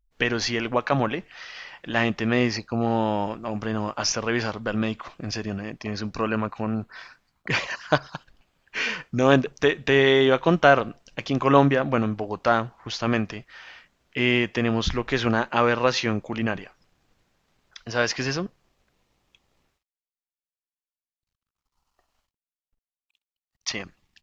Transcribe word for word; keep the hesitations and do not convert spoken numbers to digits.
pero sí el guacamole, la gente me dice como, "No, hombre, no, hazte revisar, ve al médico, en serio, ¿no? Tienes un problema con... No, en- te, te iba a contar, aquí en Colombia, bueno, en Bogotá, justamente, eh, tenemos lo que es una aberración culinaria. ¿Sabes qué es eso? Sí.